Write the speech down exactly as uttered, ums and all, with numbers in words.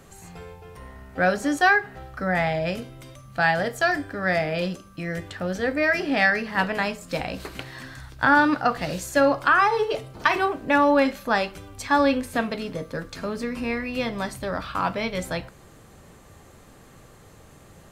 Roses are gray, violets are gray, your toes are very hairy, have a nice day. Um, okay, so I, I don't know if like telling somebody that their toes are hairy unless they're a hobbit is like